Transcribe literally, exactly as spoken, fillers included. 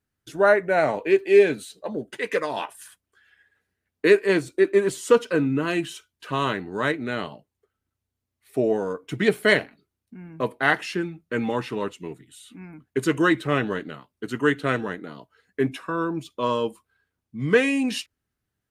right now. It is. I'm going to kick it off. It is, it, it is such a nice time right now for to be a fan mm. of action and martial arts movies. Mm. It's a great time right now. It's a great time right now in terms of mainstream